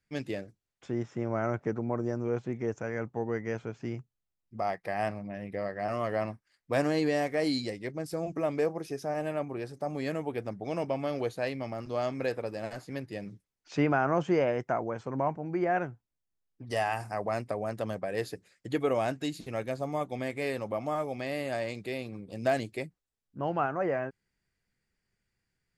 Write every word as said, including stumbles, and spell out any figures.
¿Me entiendes? Sí, sí, mano, es que tú mordiendo eso y que salga el poco de queso así. Bacano, marica, bacano, bacano. Bueno, y ven acá y hay que pensar en un plan B por si esa vaina de la hamburguesa está muy lleno, porque tampoco nos vamos a enhuesar ahí mamando hambre tras de nada, ¿sí me entiendes? Sí, mano, sí, está hueso, nos vamos para un billar. Ya, aguanta, aguanta, me parece. Oye, pero antes, y si no alcanzamos a comer, ¿qué? ¿Nos vamos a comer en qué? ¿En, en Dani, qué? No, mano, ya